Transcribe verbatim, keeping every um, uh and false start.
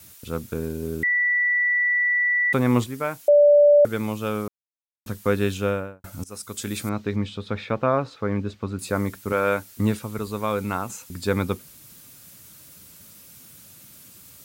żeby... To niemożliwe. Wiem, może tak powiedzieć, że zaskoczyliśmy na tych mistrzostwach świata swoimi dyspozycjami, które nie faworyzowały nas, gdzie my do